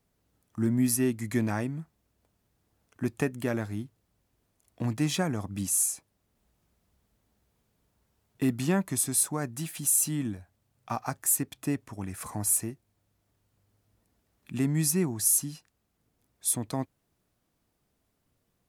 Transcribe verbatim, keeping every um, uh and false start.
le musée Guggenheim, le Tate Gallery ont déjà leur bis. Et bien que ce soit difficile à accepter pour les Français, les musées aussi sont en